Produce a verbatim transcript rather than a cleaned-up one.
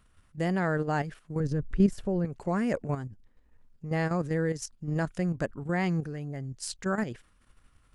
Then our life was a peaceful and quiet one. Now there is nothing but wrangling and strife.